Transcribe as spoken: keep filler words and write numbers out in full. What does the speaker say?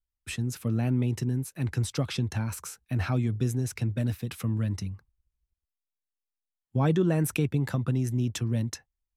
options for land maintenance and construction tasks, and how your business can benefit from renting. Why do landscaping companies need to rent?